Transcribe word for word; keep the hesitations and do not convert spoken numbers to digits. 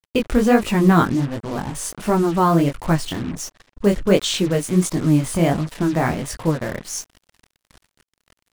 It preserved her not, nevertheless, from a volley of questions, with which she was instantly assailed from various quarters.